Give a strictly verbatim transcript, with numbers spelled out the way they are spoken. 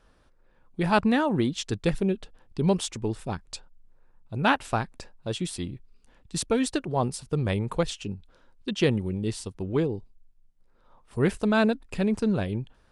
We had now reached a definite, demonstrable fact, and that fact, as you see, disposed at once of the main question, the genuineness of the will. For if the man at Kennington Lane